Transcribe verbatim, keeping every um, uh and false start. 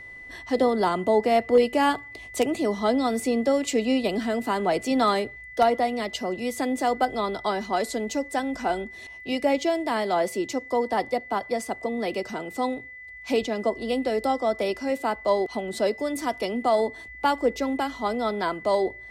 去到南部嘅貝加，整條海岸線都處於影響範圍之內。該低壓槽於新州北岸外海迅速增強，預計將帶來時速高達一百一十公里嘅強風。氣象局已經對多個地區發佈洪水觀察警報，包括中北海岸南部、